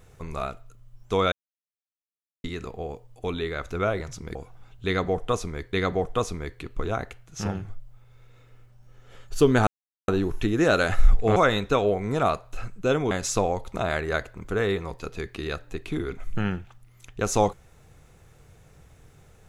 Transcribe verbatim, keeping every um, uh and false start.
där, då jag tid och, och ligga efter vägen så mycket och ligga borta så mycket, ligga borta så mycket på jakt som mm. som jag hade gjort tidigare. Och har jag inte ångrat. Däremot jag saknar älgjakten, för det är ju något jag tycker är jättekul. Mm. Jag saknar